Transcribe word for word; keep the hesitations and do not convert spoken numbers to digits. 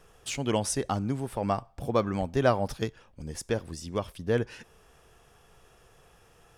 de lancer un nouveau format, probablement dès la rentrée. On espère vous y voir fidèles.